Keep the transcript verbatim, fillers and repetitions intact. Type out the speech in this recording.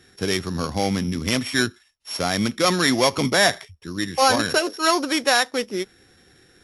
today from her home in New Hampshire. Sy Montgomery, welcome back to Reader's oh, Corner. I'm so thrilled to be back with you.